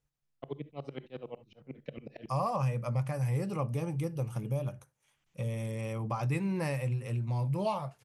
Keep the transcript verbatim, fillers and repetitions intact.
وجهة نظري كده برضه، شايف ان الكلام ده حلو. اه هيبقى مكان هيضرب جامد جدا، خلي بالك. آه وبعدين ال- الموضوع